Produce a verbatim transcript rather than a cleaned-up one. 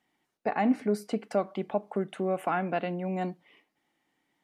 Beeinflusst TikTok die Popkultur, vor allem bei den Jungen?